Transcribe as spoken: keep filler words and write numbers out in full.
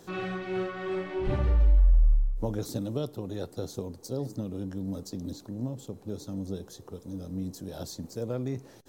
მოგეხსენება ორი ათას ორი წელს ნორვეგიულმა წიგნის კლუბმა მსოფლიოს სამოცდა ექვსი ქვეყნიდან მიიწვია ასი მწერალი,